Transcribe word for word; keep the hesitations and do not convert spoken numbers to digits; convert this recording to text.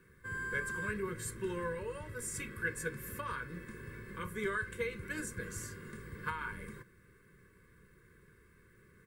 that's going to explore all the secrets and fun of the arcade business. Hi.